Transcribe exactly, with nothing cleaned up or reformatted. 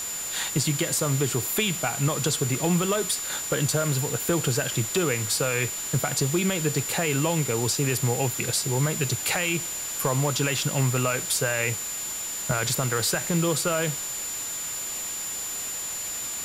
is you get some visual feedback, not just with the envelopes, but in terms of what the filter is actually doing. So in fact, if we make the decay longer, we'll see this more obvious. So we'll make the decay for our modulation envelope, say, uh, just under a second or so.